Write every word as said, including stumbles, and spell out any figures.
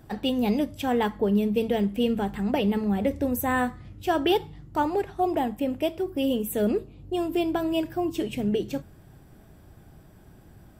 Tin nhắn được cho là của nhân viên đoàn phim vào tháng bảy năm ngoái được tung ra, cho biết có một hôm đoàn phim kết thúc ghi hình sớm, nhưng viên băng nghiên không chịu chuẩn bị cho